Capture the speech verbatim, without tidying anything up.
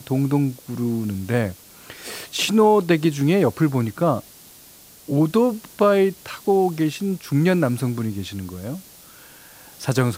동동 구르는데 신호 대기 중에 옆을 보니까 오토바이 타고 계신 중년 남성분이 계시는 거예요. 사정